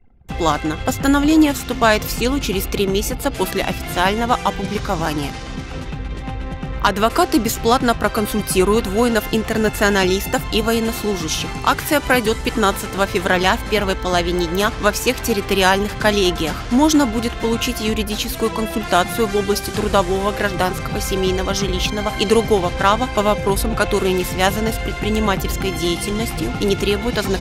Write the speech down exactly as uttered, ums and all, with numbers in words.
Бесплатно. Постановление вступает в силу через три месяца после официального опубликования. Адвокаты бесплатно проконсультируют воинов-интернационалистов и военнослужащих. Акция пройдет пятнадцатого февраля в первой половине дня во всех территориальных коллегиях. Можно будет получить юридическую консультацию в области трудового, гражданского, семейного, жилищного и другого права по вопросам, которые не связаны с предпринимательской деятельностью и не требуют ознакомления